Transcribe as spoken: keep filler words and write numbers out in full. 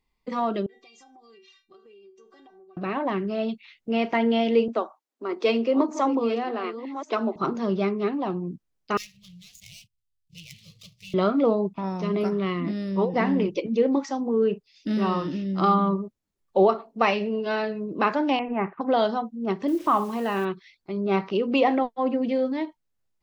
Thôi đừng trên sáu mươi, bởi vì tôi có đọc một bài báo là nghe nghe tai nghe liên tục mà trên cái Ủa mức sáu mươi á là trong một khoảng thời gian ngắn là tai mình nó sẽ bị ảnh hưởng cực kỳ lớn luôn, Ờ, cho nên là ừ, cố gắng ừ, điều chỉnh dưới mức sáu mươi. ừ, Rồi ừ. ờ, ủa vậy ờ, bà có nghe nhạc không lời không, nhạc thính phòng hay là nhạc kiểu piano du dương á?